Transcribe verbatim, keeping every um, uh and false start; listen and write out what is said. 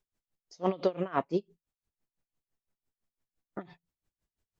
Sono tornati? Ah.